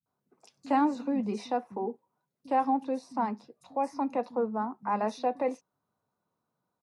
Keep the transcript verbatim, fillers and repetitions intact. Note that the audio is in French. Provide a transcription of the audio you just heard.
quinze rue des Chaffaulds, quarante-cinq, trois cent quatre-vingts à La Chapelle-Saint-Jean